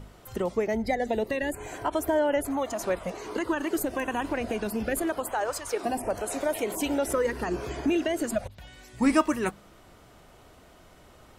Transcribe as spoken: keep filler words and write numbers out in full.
Juegan ya las baloteras. Apostadores, mucha suerte. Recuerde que usted puede ganar cuarenta y dos mil veces lo apostado si acierta las cuatro cifras y el signo zodiacal. Mil veces lo... Juega por el...